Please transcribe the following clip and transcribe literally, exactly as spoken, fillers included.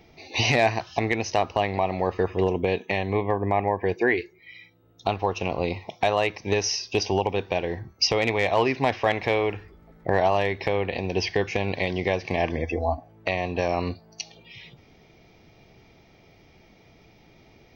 Yeah, I'm gonna stop playing Modern Warfare for a little bit and move over to Modern Warfare three. Unfortunately, I like this just a little bit better. So anyway, I'll leave my friend code or ally code in the description, and you guys can add me if you want. And um,